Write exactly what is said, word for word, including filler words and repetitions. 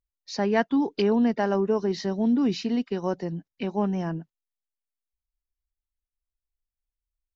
Saiatu ehun eta laurogei segundo isilik egoten, egonean.